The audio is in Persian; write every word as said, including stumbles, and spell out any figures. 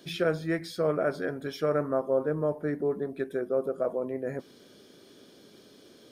بیش از یک سال از انتشار مقاله ما پی بردیم که تعداد قوانین